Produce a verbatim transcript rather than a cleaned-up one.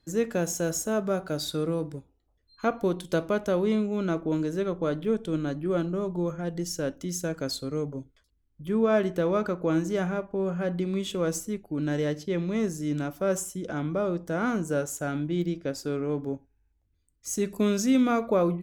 Zeka saa saba kasorobo. Hapo tutapata wingu na kuongezeka kwa joto na jua ndogo hadi saa tisa kasorobo. Jua litawaka kuanzia hapo hadi mwisho wa siku na liachie mwezi nafasi ambao utaanza saa mbili kasorobo. Siku nzima kwa